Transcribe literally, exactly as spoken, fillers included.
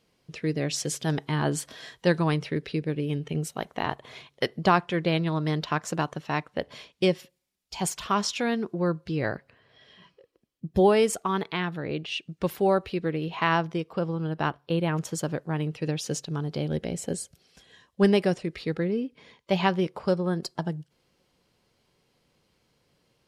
through their system as they're going through puberty and things like that. Doctor Daniel Amen talks about the fact that if testosterone were beer, boys on average before puberty have the equivalent of about eight ounces of it running through their system on a daily basis. When they go through puberty, they have the equivalent of a